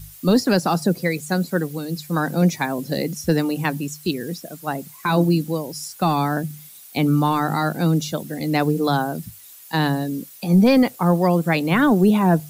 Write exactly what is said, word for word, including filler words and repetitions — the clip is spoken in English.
most of us also carry some sort of wounds from our own childhood. So then we have these fears of like how we will scar and mar our own children that we love. Um, and then our world right now, we have